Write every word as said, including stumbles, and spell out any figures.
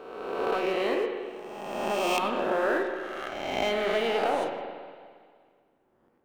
Plug it in, have a long curve, and you're ready to go.